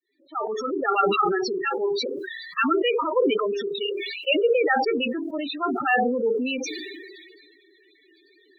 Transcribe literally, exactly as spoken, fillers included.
অবসর দেওয়ার ভাবনা চিন্তা করছে, এমনটাই খবর নিগম সূত্রে। এদিকে রাজ্যে বিদ্যুৎ পরিষেবা ভয়াবহ রূপ নিয়েছে।